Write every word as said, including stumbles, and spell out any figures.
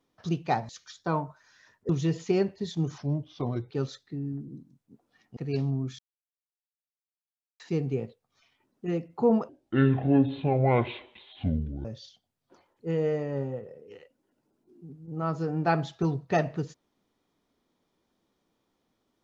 aplicados, que estão subjacentes, no fundo, são aqueles que queremos defender. Como em relação às pessoas, nós andamos pelo campo